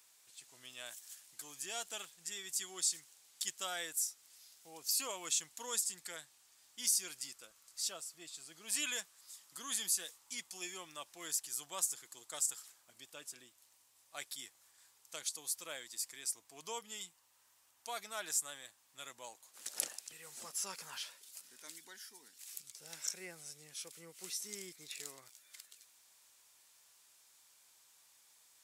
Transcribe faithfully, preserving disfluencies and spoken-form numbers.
У меня Гладиатор девять и восемь, китаец. Вот, все, в общем, простенько и сердито. Сейчас вещи загрузили, грузимся и плывем на поиски зубастых и клыкастых обитателей Оки. Так что устраивайтесь, кресло поудобней. Погнали с нами на рыбалку. Берем подсак наш. Да там небольшой. Да хрен с ним, чтоб не упустить ничего.